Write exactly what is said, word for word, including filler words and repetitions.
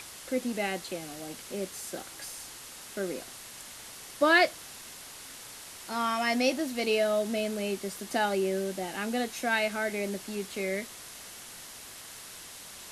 pretty bad channel. Like, it sucks. For real. But, um, I made this video mainly just to tell you that I'm gonna try harder in the future